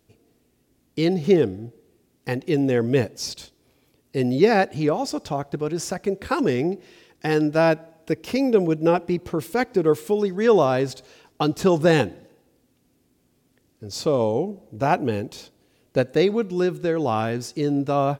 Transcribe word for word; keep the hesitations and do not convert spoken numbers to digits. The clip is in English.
in him and in their midst. And yet, he also talked about his second coming and that the kingdom would not be perfected or fully realized until then. And so, that meant that they would live their lives in the